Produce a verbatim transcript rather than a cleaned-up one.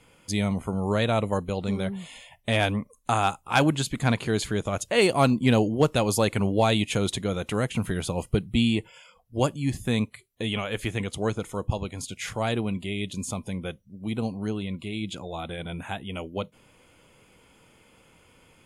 museum from right out of our building mm. there. And uh, I would just be kind of curious for your thoughts, A, on, you know, what that was like and why you chose to go that direction for yourself, but B, what you think, you know, if you think it's worth it for Republicans to try to engage in something that we don't really engage a lot in, and, ha- you know, what